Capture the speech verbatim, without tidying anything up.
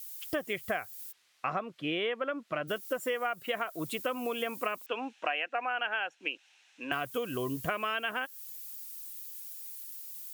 तिष्ठ तिष्ठ अहं केवलं प्रदत्तसेवाभ्यः उचितं मूल्यं प्राप्तुं प्रयतमानः अस्मि, न तु लुण्ठमानः।